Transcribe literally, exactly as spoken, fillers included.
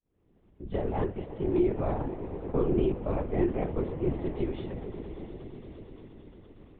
Jalan Istimewa only for Andhra Pradesh institutions.